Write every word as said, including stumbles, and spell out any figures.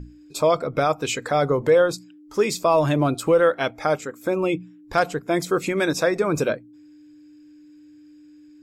talk about the Chicago Bears, please follow him on Twitter at Patrick Finley. Patrick, thanks for a few minutes. How you doing today?